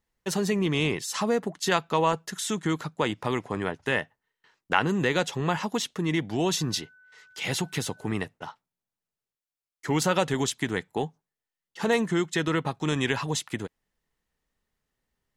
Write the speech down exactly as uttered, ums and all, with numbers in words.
선생님이 사회복지학과와 특수교육학과 입학을 권유할 때 나는 내가 정말 하고 싶은 일이 무엇인지 계속해서 고민했다. 교사가 되고 싶기도 했고 현행 교육제도를 바꾸는 일을 하고 싶기도 했다.